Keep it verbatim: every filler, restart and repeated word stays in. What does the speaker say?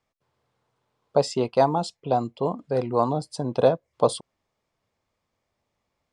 Pasiekiamas plentu Veliuonos centre pasukus į kairę.